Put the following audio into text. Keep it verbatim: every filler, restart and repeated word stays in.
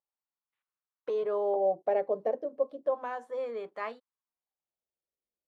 Pero para contarte un poquito más de detalle